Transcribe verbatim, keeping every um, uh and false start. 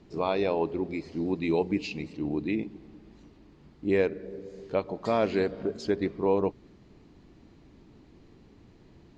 izdvaja od drugih ljudi, običnih ljudi, jer, kako kaže sveti prorok,